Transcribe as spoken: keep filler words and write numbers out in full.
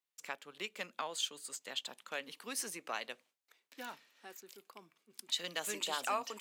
Katholikenausschusses der Stadt Köln. Ich grüße Sie beide. Ja, herzlich willkommen. Schön, dass Sie da sind.